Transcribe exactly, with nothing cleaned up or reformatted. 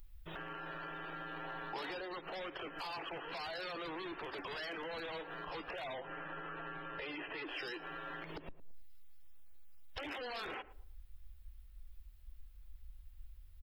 We're getting reports of possible fire on the roof of the Grand Royal Hotel, eighty-state Street. ten four.